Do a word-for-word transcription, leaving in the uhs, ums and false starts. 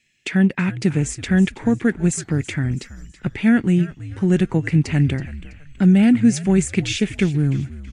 turned activist turned corporate whisperer turned, apparently, political contender. A man whose voice could shift a room,